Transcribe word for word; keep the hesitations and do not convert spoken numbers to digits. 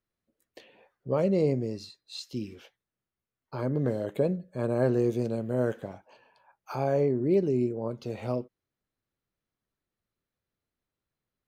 My name is Steve. I'm American and I live in America. I really want to help